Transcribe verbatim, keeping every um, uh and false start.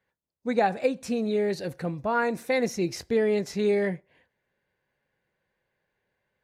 We got eighteen years of combined fantasy experience here.